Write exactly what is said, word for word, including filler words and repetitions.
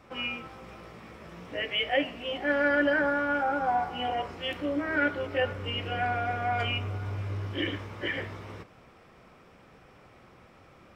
فبأي آلاء ربكما تكذبان